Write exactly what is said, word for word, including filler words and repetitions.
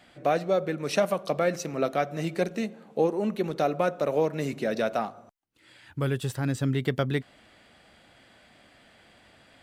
भाजपा बिलमुशाफक कबाइल से मुलाकात नहीं करती और उनके मुतालबात पर गौर नहीं किया जाता। बलूचिस्तान असम्बली के पब्लिक